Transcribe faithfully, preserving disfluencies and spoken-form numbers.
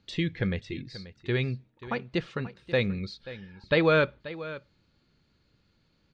two committees, two committees doing, doing quite different, quite different things. things. They were they were